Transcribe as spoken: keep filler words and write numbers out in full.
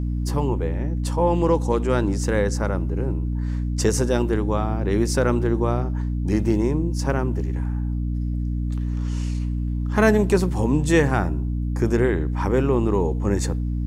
성읍에 처음으로 거주한 이스라엘 사람들은 제사장들과 레위 사람들과 느디님 사람들이라. 하나님께서 범죄한 그들을 바벨론으로 보내셨다.